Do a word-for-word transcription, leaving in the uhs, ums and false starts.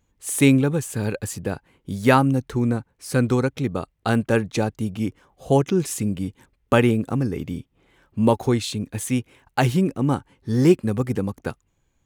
ꯁꯦꯡꯂꯕ ꯁꯍꯔ ꯑꯁꯤꯗ ꯌꯥꯝꯅ ꯊꯨꯅ ꯁꯟꯗꯣꯔꯛꯂꯤꯕ ꯑꯟꯇꯔꯖꯥꯇꯤꯒꯤ ꯍꯣꯇꯦꯜꯁꯤꯡꯒꯤ ꯄꯔꯦꯡ ꯑꯃ ꯂꯩꯔꯤ, ꯃꯈꯣꯏꯁꯤꯡ ꯑꯁꯤ ꯑꯍꯤꯡ ꯑꯃ ꯂꯦꯛꯅꯕꯒꯤꯗꯃꯛꯇ꯫